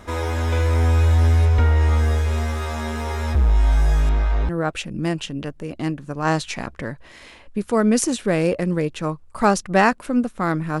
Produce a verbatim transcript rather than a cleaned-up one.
Interruption mentioned at the end of the last chapter, before Missus Ray and Rachel crossed back from the farmhouse